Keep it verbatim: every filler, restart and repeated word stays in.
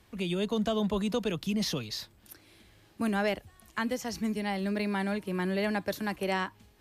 Porque yo he contado un poquito, pero ¿quiénes sois? Bueno, a ver, antes has mencionado el nombre Imanol, que Imanol era una persona que era